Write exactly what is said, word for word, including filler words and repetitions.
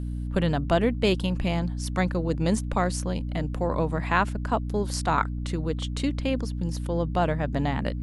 Put in a buttered baking pan, sprinkle with minced parsley, and pour over half a cupful of stock to which two tablespoons full of butter have been added.